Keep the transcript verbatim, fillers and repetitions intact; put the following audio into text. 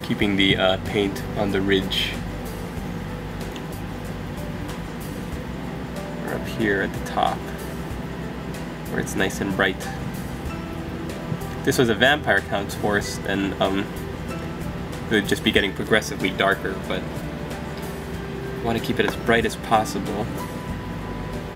keeping the uh, paint on the ridge. Or up here at the top, where it's nice and bright. If this was a Vampire Count's horse, then um, it would just be getting progressively darker, but I want to keep it as bright as possible.